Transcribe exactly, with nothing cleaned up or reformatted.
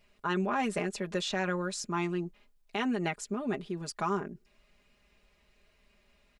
I'm wise, answered the Shadower, smiling, and the next moment he was gone.